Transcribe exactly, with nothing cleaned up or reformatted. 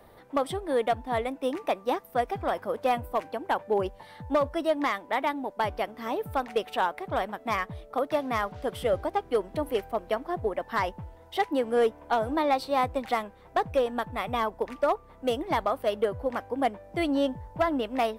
Một số người đồng thời lên tiếng cảnh giác với các loại khẩu trang phòng chống độc bụi. Một cư dân mạng đã đăng một bài trạng thái phân biệt rõ các loại mặt nạ, khẩu trang nào thực sự có tác dụng trong việc phòng chống khói bụi độc hại. Rất nhiều người ở Malaysia tin rằng bất kỳ mặt nạ nào cũng tốt miễn là bảo vệ được khuôn mặt của mình. Tuy nhiên, quan niệm này